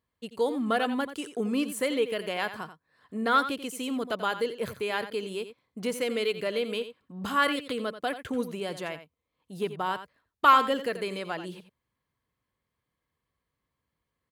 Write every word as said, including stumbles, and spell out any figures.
کو مرمت کی امید سے لے کر گیا تھا، نہ کہ کسی متبادل اختیار کے لیے جسے میرے گلے میں بھاری قیمت پر ٹھونس دیا جائے۔ یہ بات پاگل کر دینے والی ہے۔